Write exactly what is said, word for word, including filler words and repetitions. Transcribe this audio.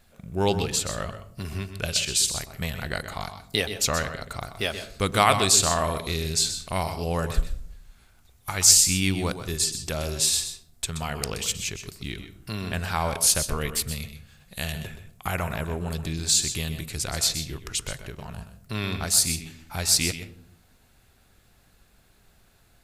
worldly sorrow, mm-hmm. that's just like, man, I got caught. Yeah. Sorry, I got caught. Yeah. But godly sorrow is, oh, Lord, I see what this does to my relationship with you mm. and how it separates me. And I don't ever want to do this again because I see your perspective on it. Mm. I see, I see it.